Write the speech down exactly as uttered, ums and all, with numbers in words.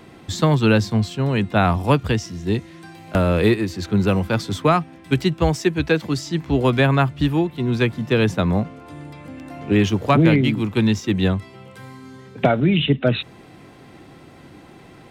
Le sens de l'ascension est à repréciser. Euh, et c'est ce que nous allons faire ce soir. Petite pensée peut-être aussi pour Bernard Pivot qui nous a quittés récemment. Et je crois, oui. Père Guy, que vous le connaissiez bien. Bah oui, j'ai passé